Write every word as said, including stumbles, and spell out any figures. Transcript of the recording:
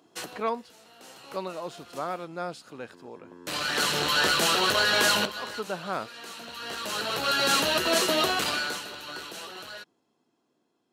De krant kan er als het ware naast gelegd worden. Achter de haat.